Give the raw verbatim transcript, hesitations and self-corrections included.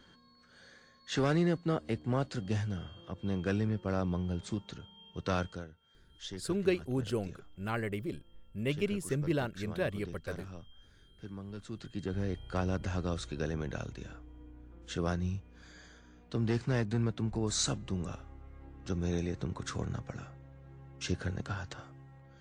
शिवानी ने अपना एकमात्र गहना अपने गले में पड़ा मंगलसूत्र उतारकर சுங்கை ஊஜோங் நாளடைவில் நெகிரி செம்பிலான் என்று அறியப்பட்டது. फिर मंगलसूत्र की जगह एक काला धागा उसके गले में डाल दिया. शिवानी, तुम देखना एक दिन मैं तुमको वो सब दूंगा जो मेरे लिए तुमको छोड़ना पड़ा, शेखर ने कहा था.